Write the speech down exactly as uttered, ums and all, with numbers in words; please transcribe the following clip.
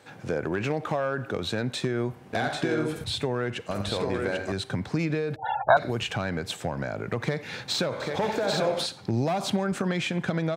The original card goes into active storage until storage. the event is completed, at which time it's formatted. Okay, so okay. hope that so, helps. Lots more information coming up.